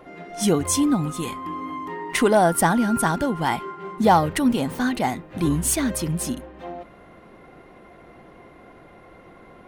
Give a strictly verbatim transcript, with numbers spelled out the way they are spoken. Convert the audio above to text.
有机农业除了杂粮杂豆外，要重点发展林下经济。